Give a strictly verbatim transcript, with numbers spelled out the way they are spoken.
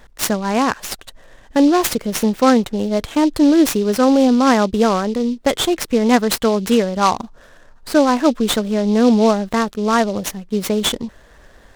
So I asked, and Rusticus informed me that Hampton Lucy was only a mile beyond, and that Shakespeare never stole deer at all. So I hope we shall hear no more of that libellous accusation.